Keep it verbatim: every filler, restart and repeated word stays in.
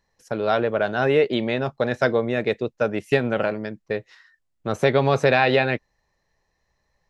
saludable para nadie y menos con esa comida que tú estás diciendo realmente. No sé cómo será allá en el...